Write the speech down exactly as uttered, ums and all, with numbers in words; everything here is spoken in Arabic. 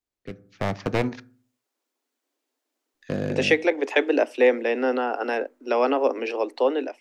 ف- فده. انت آه، شكلك بتحب الافلام، لان انا انا لو انا غ- مش غلطان الافلام